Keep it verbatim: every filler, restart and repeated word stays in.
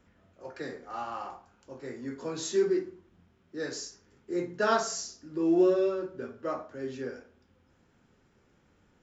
Okay, ah, okay, you consume it. Yes, it does lower the blood pressure.